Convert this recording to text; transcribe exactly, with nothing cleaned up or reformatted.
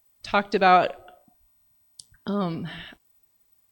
talked about um,